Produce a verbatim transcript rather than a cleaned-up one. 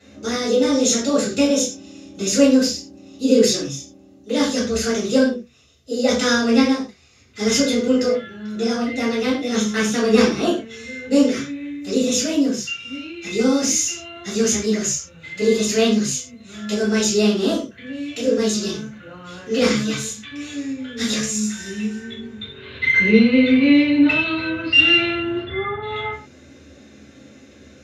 para llenarles a todos ustedes de sueños y de ilusiones. Gracias por su atención y hasta mañana a las ocho en punto de la, de la mañana, de las, hasta mañana, ¿eh? Venga, felices sueños. Adiós, adiós amigos, felices sueños. Que durmáis bien, ¿eh? Que durmáis bien. Gracias. Adiós.